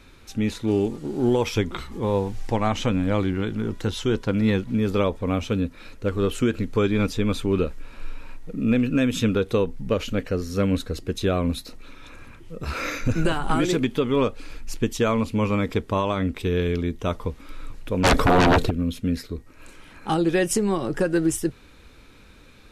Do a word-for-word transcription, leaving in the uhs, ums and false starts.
smislu lošeg o, ponašanja, jeli, te sujeta nije, nije zdravo ponašanje, tako da sujetnih pojedinaca ima svuda. Ne, ne mislim da je to baš neka zemunska specijalnost. Da, ali... Više bi to bilo specijalnost možda neke Palanke ili tako, u tom nekom negativnom smislu. Ali recimo, kada biste